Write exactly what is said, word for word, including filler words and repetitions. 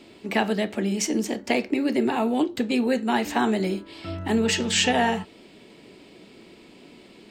Covered police and said, take me with him. I want to be with my family and we shall share